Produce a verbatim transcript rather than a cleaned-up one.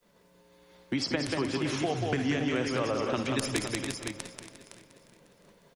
We spent virtually four billion U S dollars, a country this big, big, this big.